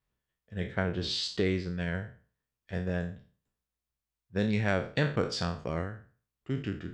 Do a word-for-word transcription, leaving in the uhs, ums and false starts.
and it kind of just stays in there. And then, then you have input soundflower.